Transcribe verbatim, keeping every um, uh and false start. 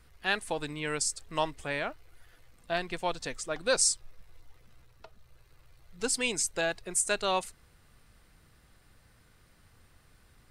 and for the nearest non-player, and give out a text like this. This means that instead of